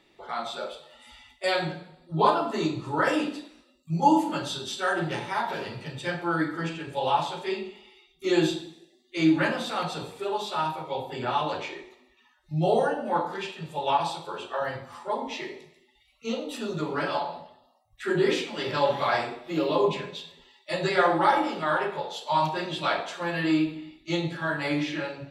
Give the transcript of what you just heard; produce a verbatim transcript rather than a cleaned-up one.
concepts. And one of the great movements that's starting to happen in contemporary Christian philosophy is a renaissance of philosophical theology. More and more Christian philosophers are encroaching into the realm traditionally held by theologians, and they are writing articles on things like Trinity, incarnation,